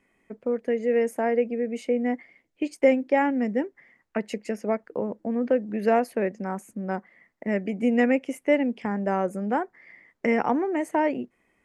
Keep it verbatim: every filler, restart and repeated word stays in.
röportajı vesaire gibi bir şeyine hiç denk gelmedim. Açıkçası bak o- onu da güzel söyledin aslında. Ee, bir dinlemek isterim kendi ağzından. Ee, ama mesela